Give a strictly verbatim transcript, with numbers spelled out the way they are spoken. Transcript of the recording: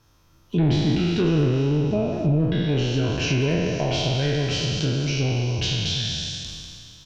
L'Institut d'Europa, múltiples llocs web al servei dels cercadors del món sencer.